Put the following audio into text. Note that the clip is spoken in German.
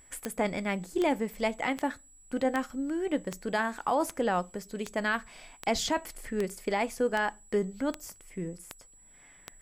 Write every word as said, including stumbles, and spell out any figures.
dass dein Energielevel vielleicht einfach, du danach müde bist, du danach ausgelaugt bist, du dich danach erschöpft fühlst, vielleicht sogar benutzt fühlst.